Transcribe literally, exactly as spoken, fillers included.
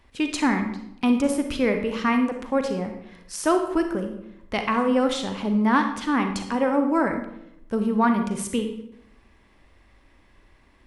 She turned and disappeared behind the portiere so quickly that Alyosha had not time to utter a word, though he wanted to speak.